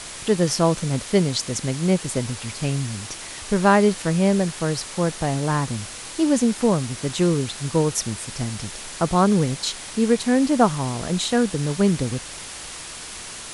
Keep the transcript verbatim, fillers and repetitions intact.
After the Sultan had finished this magnificent entertainment, provided for him and for his court by Aladdin, he was informed that the jewelers and goldsmiths attended, upon which he returned to the hall and showed them the window with